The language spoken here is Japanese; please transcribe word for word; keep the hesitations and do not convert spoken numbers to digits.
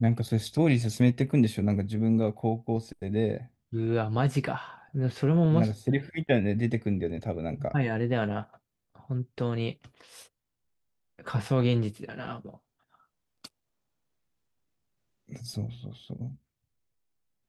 なんかそれストーリー進めていくんでしょ？なんか自分が高校生で、うわ、マジか。でそれももし、なんかセリフみたいなので出てくんだよね、多分なんか。はい、あれだよな。本当に仮想現実だな、もそうそうそう。